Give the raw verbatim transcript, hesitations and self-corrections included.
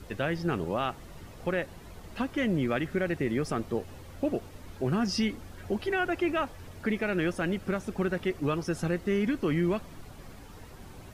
で大事なのは、これ、他県に割り振られている予算とほぼ同じ、沖縄だけが国からの予算にプラスこれだけ上乗せされているというわ